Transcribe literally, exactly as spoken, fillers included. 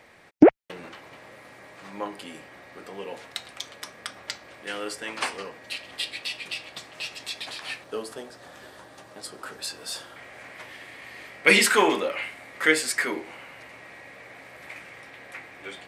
monkey with the little, you know those things? Little, those things? That's what Chris is. But he's cool though. Chris is cool.